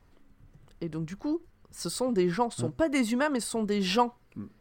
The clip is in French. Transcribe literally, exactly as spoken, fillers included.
Et donc, du coup, ce sont des gens, ce ne sont mmh. pas des humains, mais ce sont des gens. Mmh.